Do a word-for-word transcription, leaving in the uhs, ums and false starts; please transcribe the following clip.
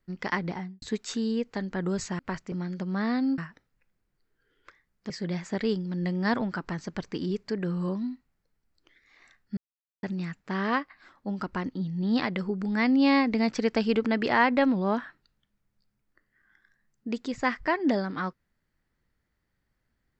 keadaan suci tanpa dosa. Pasti teman-teman sudah sering mendengar ungkapan seperti itu dong. Nah, ternyata ungkapan ini ada hubungannya dengan cerita hidup Nabi Adam loh. Dikisahkan dalam Al-Quran